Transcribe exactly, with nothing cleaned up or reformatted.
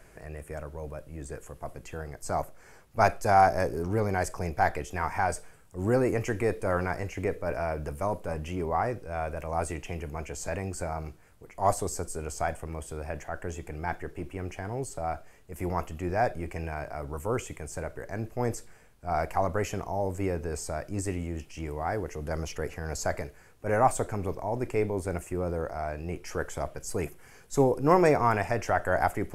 and if you had a robot, use it for puppeteering itself. But uh, a really nice clean package. Now it has a really intricate, or not intricate, but uh, developed uh, G U I uh, that allows you to change a bunch of settings, um, which also sets it aside from most of the head trackers. You can map your P P M channels. Uh, if you want to do that, you can uh, uh, reverse, you can set up your endpoints, uh, calibration, all via this uh, easy to use G U I, which we'll demonstrate here in a second. But it also comes with all the cables and a few other uh, neat tricks up its sleeve. So normally on a head tracker, after you put